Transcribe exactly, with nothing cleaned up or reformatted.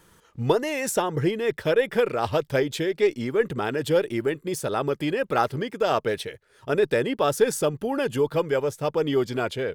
મને એ સાંભળીને ખરેખર રાહત થઈ છે કે ઇવેન્ટ મેનેજર ઇવેન્ટની સલામતીને પ્રાથમિકતા આપે છે અને તેની પાસે સંપૂર્ણ જોખમ વ્યવસ્થાપન યોજના છે.